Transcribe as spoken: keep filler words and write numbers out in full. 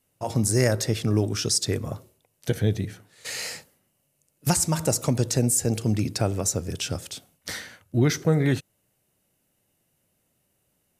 auch ein sehr technologisches Thema. Definitiv. Was macht das Kompetenzzentrum Digitale Wasserwirtschaft? Ursprünglich